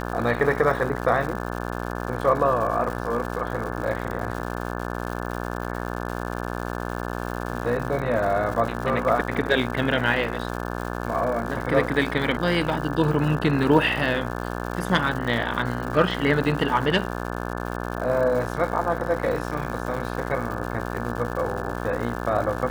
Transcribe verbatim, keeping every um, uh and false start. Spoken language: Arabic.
انا كده كده هخليك تعاني، وان شاء الله اعرف اصورك صورة حلوة في الاخر يعني. انت ايه الدنيا بعد الظهر انا كده بقى؟ كده الكاميرا معايا يا باشا. ما اه انت لا كده كده كده الكاميرا والله. بعد الظهر ممكن نروح آه، تسمع عن عن جرش اللي هي مدينة الأعمدة. آه سمعت عنها كده كاسم، بس انا مش فاكر كانت ايه بالظبط او فيها ايه، فلو